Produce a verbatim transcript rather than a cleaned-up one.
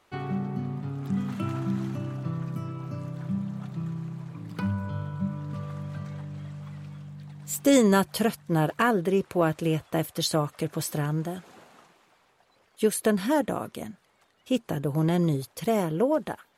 Stina tröttnar aldrig på att leta efter saker på stranden. Just den här dagen hittade hon en ny trälåda